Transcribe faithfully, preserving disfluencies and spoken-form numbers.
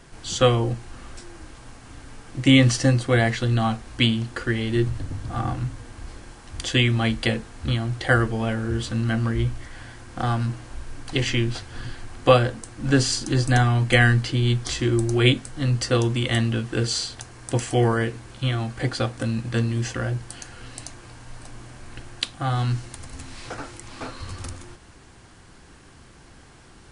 So the instance would actually not be created. Um, so you might get, you know, terrible errors and memory um, issues. But this is now guaranteed to wait until the end of this before it, you know, picks up the, the new thread. Um,